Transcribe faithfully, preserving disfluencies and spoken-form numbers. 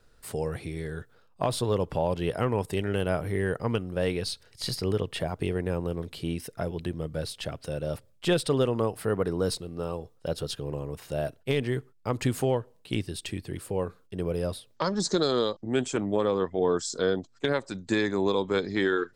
for here. Also, a little apology. I don't know if the internet out here, I'm in Vegas. It's just a little choppy every now and then on Keith. I will do my best to chop that up. Just a little note for everybody listening, though. That's what's going on with that. Andrew, I'm two four. Keith is two three four. Anybody else? I'm just going to mention one other horse, and going to have to dig a little bit here